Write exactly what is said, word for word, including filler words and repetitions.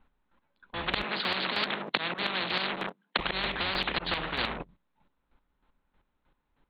Opening the source code can be a method to create rust in software.